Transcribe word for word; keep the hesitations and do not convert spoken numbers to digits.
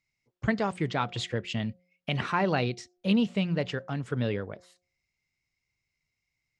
print off your job description and highlight anything that you're unfamiliar with.